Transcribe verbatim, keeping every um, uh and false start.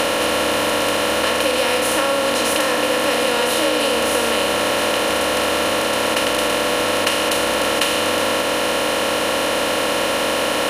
Aquele ar saúde, sabe, na pele, eu acho lindo também.